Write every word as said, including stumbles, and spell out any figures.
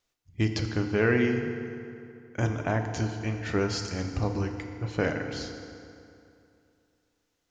He took a very an active interest in public affairs.